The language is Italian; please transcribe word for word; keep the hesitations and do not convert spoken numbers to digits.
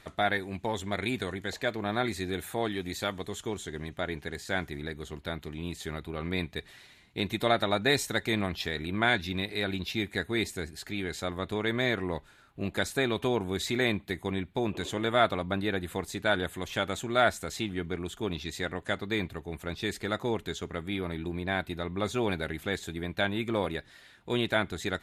Appare un po' smarrito, ho ripescato un'analisi del Foglio di sabato scorso che mi pare interessante, vi leggo soltanto l'inizio naturalmente, è intitolata La destra che non c'è, l'immagine è all'incirca questa, scrive Salvatore Merlo, un castello torvo e silente con il ponte sollevato, la bandiera di Forza Italia afflosciata sull'asta, Silvio Berlusconi ci si è arroccato dentro con Francesca e la corte, sopravvivono illuminati dal blasone, dal riflesso di vent'anni di gloria, ogni tanto si racconta